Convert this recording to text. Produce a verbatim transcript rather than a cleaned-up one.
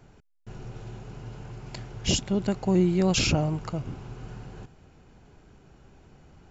что такое елшанка